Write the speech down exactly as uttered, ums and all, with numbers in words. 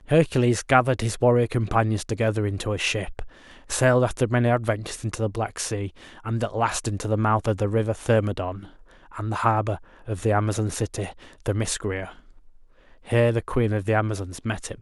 Hercules gathered his warrior companions together into a ship, sailed after many adventures into the Black Sea, and at last into the mouth of the river Thermodon, and the harbour of the Amazon city, Themyscira. Here the queen of the Amazons met him.